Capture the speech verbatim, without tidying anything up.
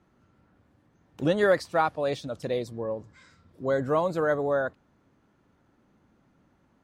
Linear extrapolation of today's world, where drones are everywhere,